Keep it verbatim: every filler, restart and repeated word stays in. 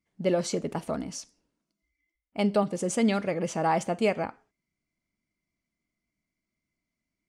de los siete tazones. Entonces el Señor regresará a esta tierra